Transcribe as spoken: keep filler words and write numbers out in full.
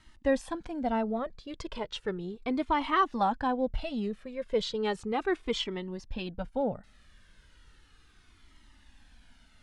There's something that I want you to catch for me, and if I have luck, I will pay you for your fishing as never fisherman was paid before."